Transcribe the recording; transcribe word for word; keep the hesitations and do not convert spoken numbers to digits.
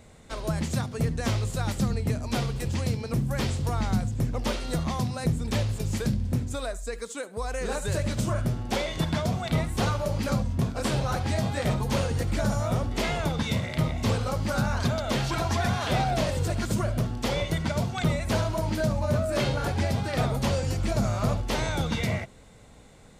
Chopping you down the side, turning your American dream into French fries. I'm breaking your arm, legs, and hips and shit. So let's take a trip. What is let's it? Let's take a trip. Where you going? It's I won't know until I get there. But will you come? Hell yeah. Will I ride? Uh, will I ride? Let's take a trip. Where you going? It's I won't know until I get there. But will you come? Hell yeah.